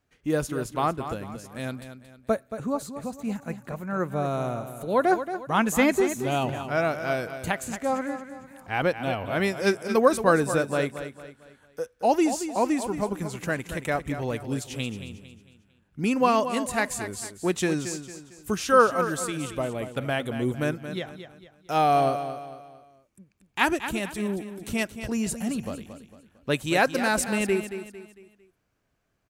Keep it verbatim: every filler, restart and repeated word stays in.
He has to, he has respond, to respond to things. To things. And, and but but who else? Who else do you have? Like governor of uh, Florida? Ron DeSantis? No. no. I don't, uh, Texas governor? Abbott? No. I mean, uh, and the worst part is that like uh, all these all these Republicans are trying to kick out people like Liz Cheney. Meanwhile, in Texas, which is for sure under siege by like the MAGA movement, yeah. Uh, Abbott can't do can't please anybody. Like he had the mask mandate.